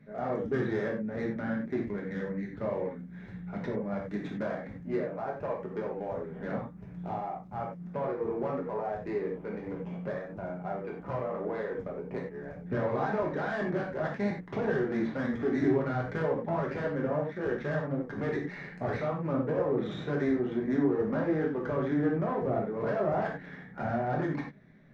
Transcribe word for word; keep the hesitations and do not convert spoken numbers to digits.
I was busy. I had eight or nine people in here when you called. I told them I'd get you back. Yeah, I talked to Bill Morgan. Yeah. Uh, I thought it was a wonderful idea sending Mister Stanton. Uh, I was just caught unawares by the ticker. Yeah, well, I don't, I haven't got, I can't clear these things with you when I tell a point cabinet officer or chairman of the committee or something. Uh, Bill was, said he was, you were amazed because you didn't know about it. Well, hell, I, I, I didn't.